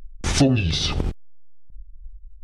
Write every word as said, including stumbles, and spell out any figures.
Phonies.